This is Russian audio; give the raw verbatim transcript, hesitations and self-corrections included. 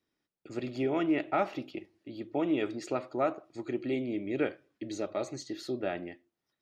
В регионе Африки Япония внесла вклад в укрепление мира и безопасности в Судане.